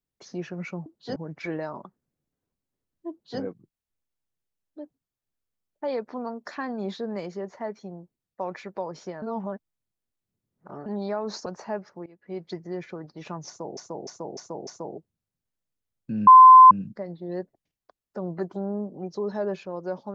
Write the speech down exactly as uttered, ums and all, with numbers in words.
提升生活质量了。那只那他也不能看你是哪些菜品保持保鲜的话，嗯，你要搜菜谱也可以直接手机上搜搜搜搜搜。嗯嗯，感觉等不丁你做菜的时候在后面。